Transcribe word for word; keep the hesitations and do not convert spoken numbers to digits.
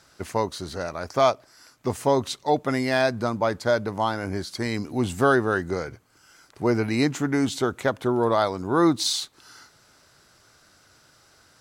the folks has had. I thought the folks' opening ad done by Tad Devine and his team was very, very good. The way that he introduced her, kept her Rhode Island roots.